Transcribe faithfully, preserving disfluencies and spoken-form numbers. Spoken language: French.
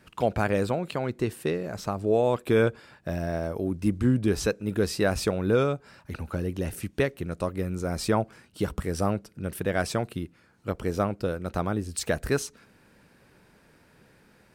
comparaisons qui ont été faites, à savoir que euh, au début de cette négociation-là, avec nos collègues de la F U P E C, qui est notre organisation qui représente, notre fédération qui représente euh, notamment les éducatrices,